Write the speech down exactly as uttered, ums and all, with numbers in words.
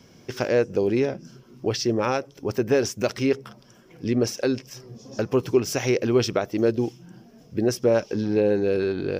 لقاءات دورية واجتماعات وتدارس دقيق لمسألة البروتوكول الصحي الواجب اعتماده بالنسبة